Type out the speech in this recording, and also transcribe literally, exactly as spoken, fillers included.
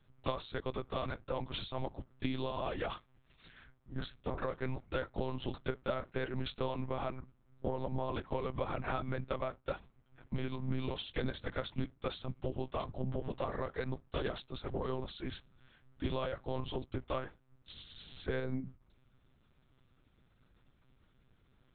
taas sekoitetaan, että onko se sama kuin tilaaja. Ja sitten on rakennuttajakonsultti, tämä termistö on vähän muilla maalikoille vähän hämmentävä, että milloin, milloin kenestäkäs nyt tässä puhutaan, kun puhutaan rakennuttajasta. Se voi olla siis tilaajakonsultti tai sen